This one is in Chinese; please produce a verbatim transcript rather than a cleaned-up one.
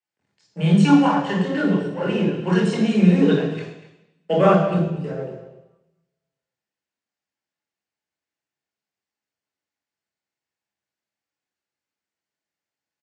年轻化是真正有活力的，不是千篇一律的感觉。我不知道你理不理解我。